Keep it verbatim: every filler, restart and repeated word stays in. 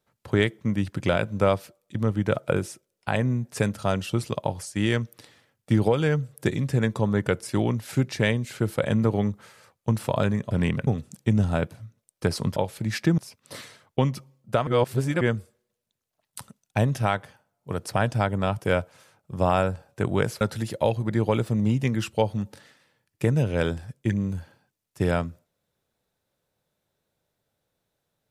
Projekten, die ich begleiten darf, immer wieder als einen zentralen Schlüssel auch sehe. Die Rolle der internen Kommunikation für Change, für Veränderung und vor allen Dingen Unternehmen innerhalb des und auch für die Stimmung. Und damit auch für Sie einen Tag oder zwei Tage nach der Wahl der U S natürlich auch über die Rolle von Medien gesprochen, generell in der